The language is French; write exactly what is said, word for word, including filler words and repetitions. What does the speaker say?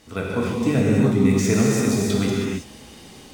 Profiter à nouveau d'une excellente saison touristique.